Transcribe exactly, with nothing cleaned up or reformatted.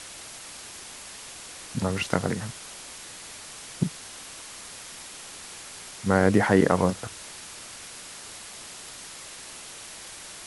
ما بشتغل يعني. ما دي حقيقة برضه.